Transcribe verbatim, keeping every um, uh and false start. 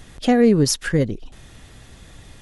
Carrie was pretty.